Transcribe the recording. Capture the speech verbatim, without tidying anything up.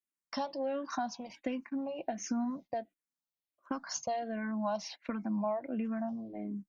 Caldwell has mistakenly assumed that Hochstetter was for the more liberal men.